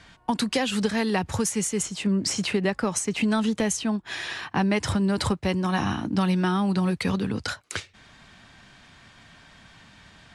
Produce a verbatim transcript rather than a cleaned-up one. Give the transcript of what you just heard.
En tout cas, je voudrais la processer, si tu, si tu es d'accord. C'est une invitation à mettre notre peine dans, la, dans les mains ou dans le cœur de l'autre.